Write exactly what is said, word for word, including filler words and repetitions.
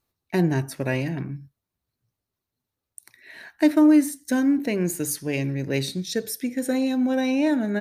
And that's what I am. I've always done things this way in relationships because I am what I am, and